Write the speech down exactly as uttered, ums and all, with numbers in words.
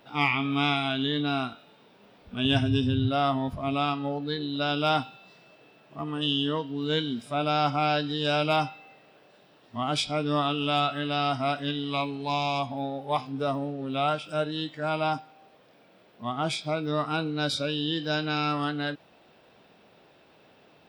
أعمالنا من يهده الله فلا مضل له ومن يضلل فلا هادي له وأشهد أن لا إله إلا الله وحده لا شريك له وأشهد أن سيدنا ونبينا